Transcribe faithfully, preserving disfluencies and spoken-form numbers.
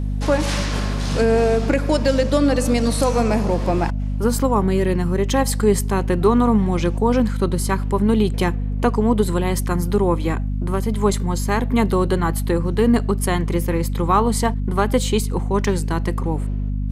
Приходили донори з мінусовими групами. За словами Ірини Горячевської, стати донором може кожен, хто досяг повноліття та кому дозволяє стан здоров'я. двадцять восьмого серпня до одинадцятої години у центрі зареєструвалося двадцять шість охочих здати кров.